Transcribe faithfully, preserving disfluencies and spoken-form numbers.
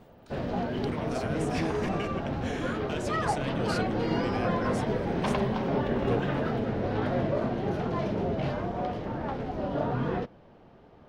Tú recordarás hace unos años en mi primera